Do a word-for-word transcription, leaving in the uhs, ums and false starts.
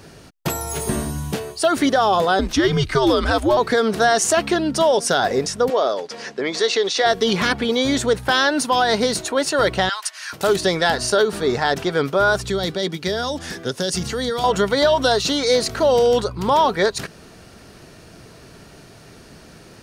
Sophie Dahl and Jamie Cullum have welcomed their second daughter into the world. The musician shared the happy news with fans via his Twitter account, posting that Sophie had given birth to a baby girl. The thirty-three-year-old revealed that she is called Margaret